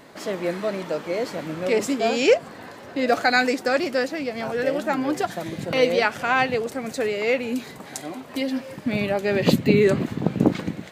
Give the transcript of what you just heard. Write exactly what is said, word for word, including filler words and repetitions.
Es bien bonito que es, a mí me ¿Que gusta. Que sí, y los canales de historia y todo eso, y a mi abuelo le gusta mucho, gusta mucho el viajar, le gusta mucho leer y, claro. y eso. Mira qué vestido.